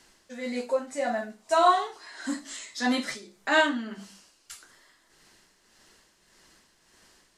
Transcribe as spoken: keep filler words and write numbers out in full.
Je vais les compter en même temps. J'en ai pris un,